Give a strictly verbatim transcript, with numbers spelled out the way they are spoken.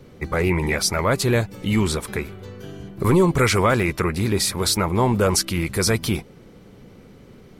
и по имени основателя Юзовкой. В нем проживали и трудились в основном донские казаки.